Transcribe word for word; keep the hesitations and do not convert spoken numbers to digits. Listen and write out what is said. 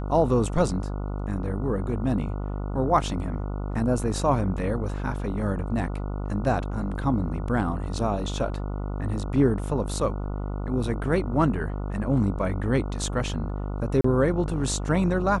All those present, and there were a good many, were watching him, and as they saw him there with half a yard of neck, and that uncommonly brown, his eyes shut, and his beard full of soap, it was a great wonder, and only by great discretion, that they were able to restrain their laughter.